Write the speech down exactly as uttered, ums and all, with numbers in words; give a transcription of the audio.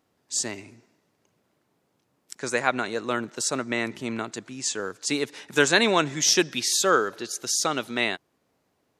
saying. Because they have not yet learned that the Son of Man came not to be served. See, if, if there's anyone who should be served, it's the Son of Man.